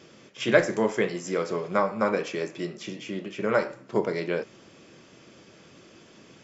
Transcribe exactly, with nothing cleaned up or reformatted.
she likes to go free and easy also now now that she has been she she she don't like tour packages